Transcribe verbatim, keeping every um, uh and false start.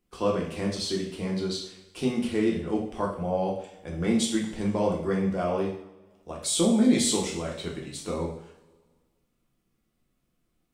Club in Kansas City, Kansas, Kincaid and Oak Park Mall, and Main Street Pinball in Grain Valley. Like so many social activities, though,